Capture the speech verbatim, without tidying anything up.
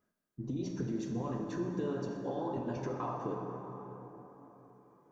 These produce more than two-thirds of all industrial output.